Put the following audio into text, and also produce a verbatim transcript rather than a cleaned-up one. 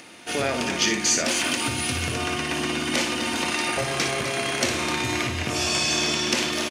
Clown the jigsaw.